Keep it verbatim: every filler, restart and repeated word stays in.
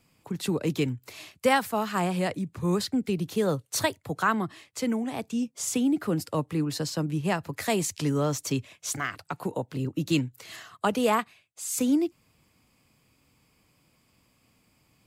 kultur igen. Derfor har jeg her i påsken dedikeret tre programmer til nogle af de scenekunstoplevelser, som vi her på Kreds glæder os til snart at kunne opleve igen. Og det er scene